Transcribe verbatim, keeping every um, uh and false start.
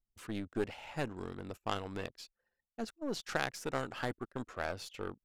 for you good headroom in the final mix, as well as tracks that aren't hyper-compressed or